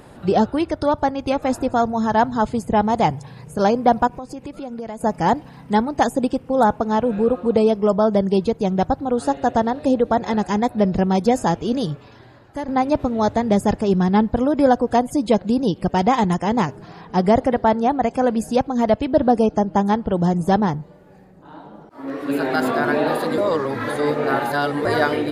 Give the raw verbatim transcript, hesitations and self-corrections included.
Diakui Ketua Panitia Festival Muharram Hafiz Ramadan, selain dampak positif yang dirasakan, namun tak sedikit pula pengaruh buruk budaya global dan gadget yang dapat merusak tatanan kehidupan anak-anak dan remaja saat ini. Karenanya penguatan dasar keimanan perlu dilakukan sejak dini kepada anak-anak, agar kedepannya mereka lebih siap menghadapi berbagai tantangan perubahan zaman. Peserta sekarang itu sejauh yang